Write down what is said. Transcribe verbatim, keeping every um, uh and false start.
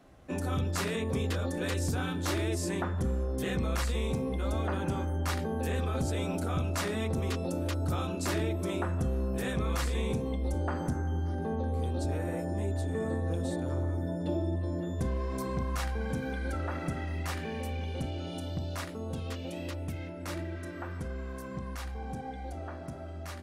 Come take me the place I'm chasing. Limousine, no, no, no. Limousine, come take me, come take me. Limousine can take me to the stars.